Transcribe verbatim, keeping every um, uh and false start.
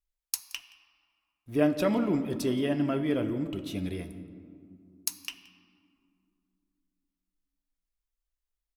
Dhiang' chamo lum e tie yien ma wi ralum to chieng' rieny.